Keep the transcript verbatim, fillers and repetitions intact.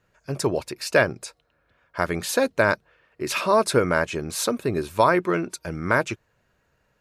and to what extent. Having said that, it's hard to imagine something as vibrant and magical